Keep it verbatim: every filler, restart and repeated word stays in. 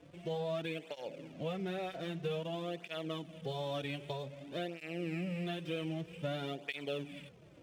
الطارق وما أدراك ما الطارق النجم الثاقب